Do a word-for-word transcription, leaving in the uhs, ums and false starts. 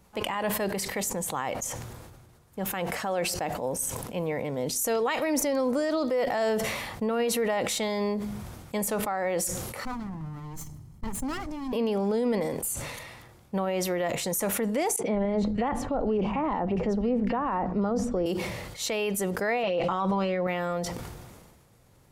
Like out of focus Christmas lights. You'll find color speckles in your image. So Lightroom's doing a little bit of noise reduction insofar as color noise. It's not doing any luminance noise reduction. So for this image, that's what we'd have because we've got mostly shades of gray all the way around